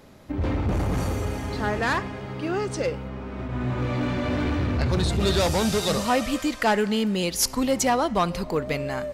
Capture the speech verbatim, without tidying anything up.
শায়লা কি হয়েছে? এখন স্কুলে যাওয়া বন্ধ করো। ভয় ভীতির কারণে মেয়ের স্কুলে যাওয়া বন্ধ করবেন না।